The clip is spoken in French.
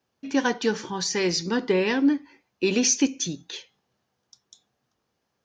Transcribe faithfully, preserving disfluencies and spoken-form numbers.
La littérature française moderne et l'esthétique.